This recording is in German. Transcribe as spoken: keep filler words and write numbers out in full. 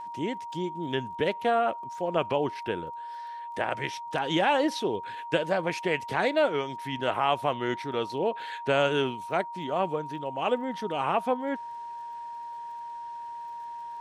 Geht gegen einen Bäcker vor einer Baustelle. Da, best- da ja, ist so. Da, da bestellt keiner irgendwie eine Hafermilch oder so. Da äh, fragt die, ja, wollen Sie normale Milch oder Hafermilch?